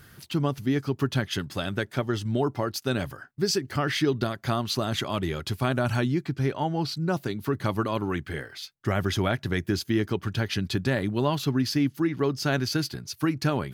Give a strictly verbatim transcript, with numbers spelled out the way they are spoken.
month vehicle protection plan that covers more parts than ever. Visit carshield.com slash audio to find out how you could pay almost nothing for covered auto repairs. Drivers who activate this vehicle protection today will also receive free roadside assistance, free towing,